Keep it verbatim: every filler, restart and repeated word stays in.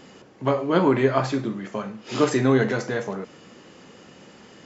but why would they ask you to refund because they know you're just there for the